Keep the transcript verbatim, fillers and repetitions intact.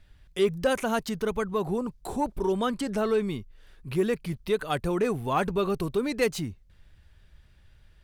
एकदाचा हा चित्रपट बघून खूप रोमांचित झालोय मी! गेले कित्येक आठवडे वाट बघत होतो मी त्याची.